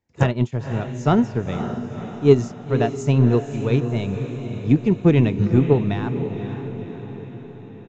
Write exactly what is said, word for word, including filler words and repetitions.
Kinda interesting about Sun Surveyor is for that same Milky Way thing, you can put in a Google Map